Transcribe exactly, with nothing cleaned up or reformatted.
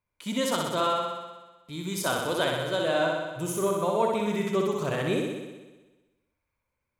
कितें सांगता? टीव्ही सारको जायना जाल्यार दुसरो नवो टीव्ही दितलो तूं खऱ्यांनी?